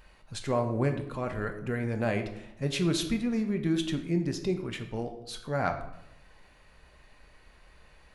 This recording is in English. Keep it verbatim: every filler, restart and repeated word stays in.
A strong wind caught her during the night, and she was speedily reduced to indistinguishable scrap.